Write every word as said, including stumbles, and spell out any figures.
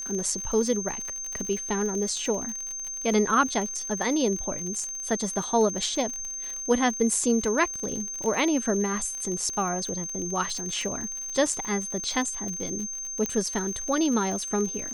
on the supposed wreck could be found on this shore, yet an object of any importance, such as the hull of a ship, would have been seen directly, or any of her masts and spars would have been washed on shore, just as the chest had been, which was found twenty miles from here.